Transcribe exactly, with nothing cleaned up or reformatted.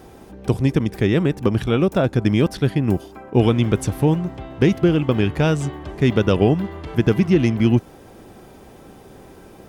תוכנית המתקיימת במכללות האקדמיות לחינוך, אורנים בצפון, בית ברל במרכז, קי בדרום ודוד ילין בירושלים.